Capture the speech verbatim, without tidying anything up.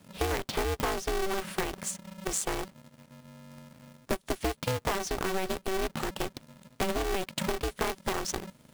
"Here are ten thousand more francs," he said. With the fifteen thousand already in your pocket, they would make twenty-five thousand.